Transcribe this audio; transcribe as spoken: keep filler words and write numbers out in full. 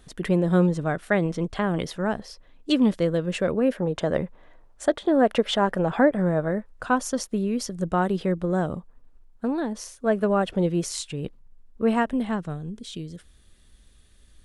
between the homes of our friends in town is for us, even if they live a short way from each other. Such an electric shock in the heart, however, costs us the use of the body here below, unless, like the watchman of East Street, we happen to have on the shoes of